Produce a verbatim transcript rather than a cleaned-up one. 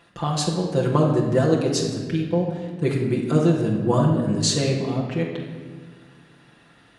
Possible that among the delegates of the people there can be other than one and the same object?